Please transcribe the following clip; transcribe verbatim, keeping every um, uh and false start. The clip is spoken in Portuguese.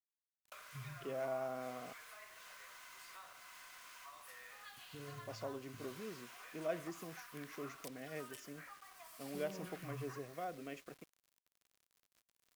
Que é a... Faço aula de improviso. E lá às vezes tem uns shows de comédia, assim. É um lugar assim, um pouco mais reservado, mas pra quem